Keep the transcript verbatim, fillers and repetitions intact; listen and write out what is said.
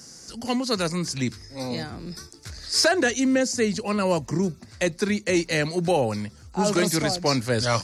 Most doesn't sleep. Oh. Yeah. Send an e-message on our group at three a.m. Ubone. Who's I'll going respond. to respond first? Yeah.